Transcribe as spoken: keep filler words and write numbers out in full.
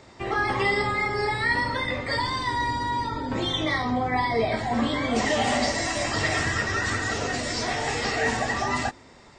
Paglalaban ko, Dina Morales, Dina.